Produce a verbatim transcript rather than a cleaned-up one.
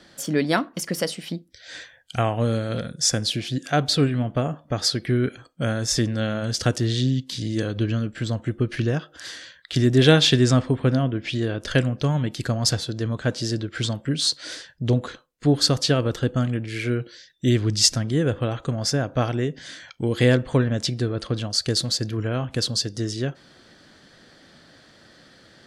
Si le lien, est-ce que ça suffit ? Alors, euh, ça ne suffit absolument pas, parce que euh, c'est une stratégie qui euh, devient de plus en plus populaire, qu'il est déjà chez les infopreneurs depuis euh, très longtemps, mais qui commence à se démocratiser de plus en plus. Donc, pour sortir votre épingle du jeu et vous distinguer, il va falloir commencer à parler aux réelles problématiques de votre audience. Quelles sont ses douleurs, quels sont ses désirs ?